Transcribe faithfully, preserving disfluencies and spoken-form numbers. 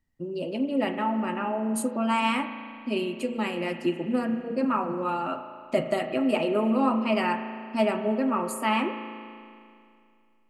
Dạ, giống như là nâu mà nâu sô cô la á, thì trưng mày là chị cũng nên mua cái màu ờ, tệp tệp giống vậy luôn đúng không, hay là hay là mua cái màu xám?